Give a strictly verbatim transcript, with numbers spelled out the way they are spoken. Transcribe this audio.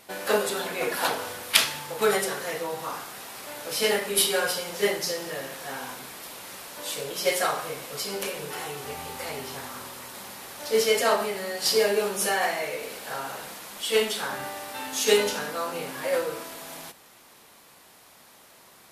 根本就还没有看完，我不能讲太多话。我现在必须要先认真的呃选一些照片，我先给你们看一个，你看一下啊。这些照片呢是要用在呃宣传宣传方面，还有。